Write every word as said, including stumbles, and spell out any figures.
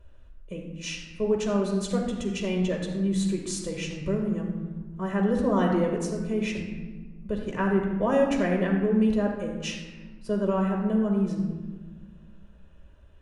H, for which I was instructed to change at New Street Station, Birmingham. I had little idea of its location, but he added, "Wire train and we'll meet at H, so that I have no uneasiness."